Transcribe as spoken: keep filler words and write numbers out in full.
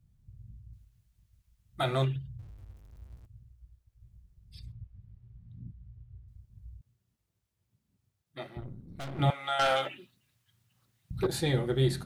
Ma non... Mhm. Ma non... eh, sì, lo capisco.